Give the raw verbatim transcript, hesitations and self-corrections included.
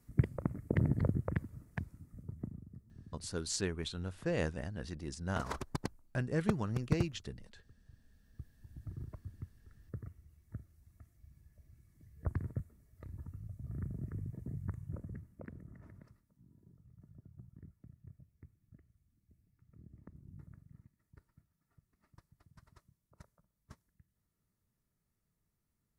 Not so serious an affair then as it is now, and everyone engaged in it.